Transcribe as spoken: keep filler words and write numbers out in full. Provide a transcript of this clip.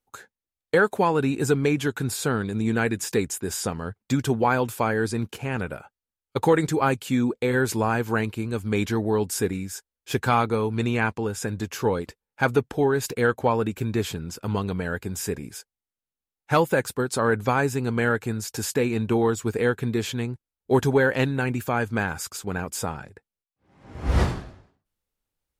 Air quality is a major concern in the United States this summer due to wildfires in Canada. According to I Q Air's live ranking of major world cities, Chicago, Minneapolis, and Detroit have the poorest air quality conditions among American cities. Health experts are advising Americans to stay indoors with air conditioning or to wear N ninety-five masks when outside.